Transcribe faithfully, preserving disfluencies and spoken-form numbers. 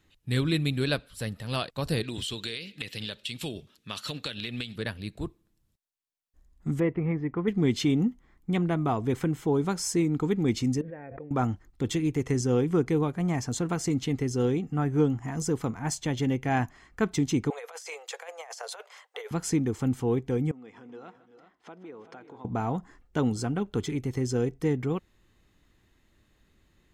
Nếu liên minh đối lập giành thắng lợi, có thể đủ số ghế để thành lập chính phủ mà không cần liên minh với đảng Likud. Về tình hình dịch covid mười chín, nhằm đảm bảo việc phân phối vaccine covid mười chín diễn ra công bằng, Tổ chức Y tế Thế giới vừa kêu gọi các nhà sản xuất vaccine trên thế giới noi gương hãng dược phẩm AstraZeneca cấp chứng chỉ công nghệ vaccine cho các nhà sản xuất để vaccine được phân phối tới nhiều người hơn nữa. Phát biểu tại cuộc họp báo, Tổng Giám đốc Tổ chức Y tế Thế giới Tedros